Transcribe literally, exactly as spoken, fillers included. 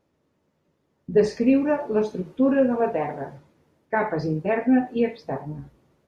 Descriure l'estructura de la Terra: capes interna i externa.